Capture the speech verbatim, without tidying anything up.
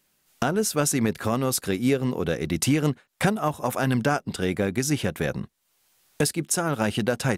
Alles, was Sie mit Khronos kreieren oder editieren, kann auch auf einem Datenträger gesichert werden. Es gibt zahlreiche Dateitypen.